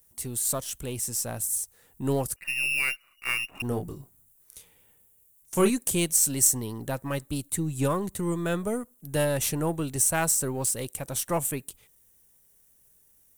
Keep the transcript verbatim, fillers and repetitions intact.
to such places as North Korea and Chernobyl. For you kids listening that might be too young to remember, the Chernobyl disaster was a catastrophic